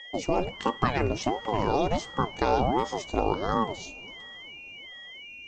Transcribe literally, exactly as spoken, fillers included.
Suelen pagar los empleadores por cada uno de sus trabajadores.